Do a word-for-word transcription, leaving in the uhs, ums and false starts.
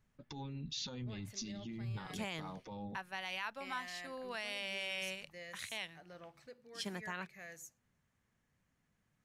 一般雖未至於壓力爆煲. אבל היה בו משהו אחר. שנתן לך